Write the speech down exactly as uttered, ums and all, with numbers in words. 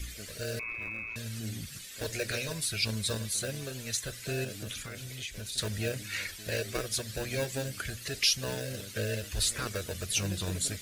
podlegający rządzącym, niestety utrwaliliśmy w sobie bardzo bojową, krytyczną postawę wobec rządzących